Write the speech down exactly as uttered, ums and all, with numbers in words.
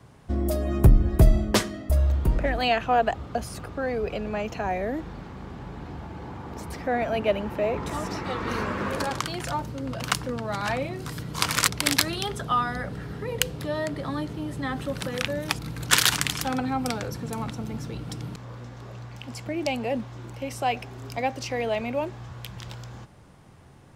Apparently I had a screw in my tire. It's currently getting fixed. We got these off of Thrive. The ingredients are pretty good. The only thing is natural flavors. So I'm gonna have one of those because I want something sweet. It's pretty dang good. Tastes like, I got the cherry limeade one.